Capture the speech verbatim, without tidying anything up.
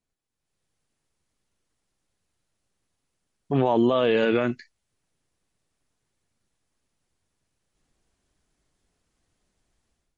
Vallahi ya ben